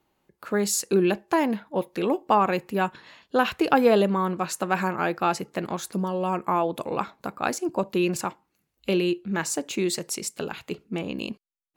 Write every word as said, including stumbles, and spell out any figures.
Chris yllättäen otti loparit ja lähti ajelemaan vasta vähän aikaa sitten ostamallaan autolla takaisin kotiinsa, eli Massachusettsista lähti Maineen.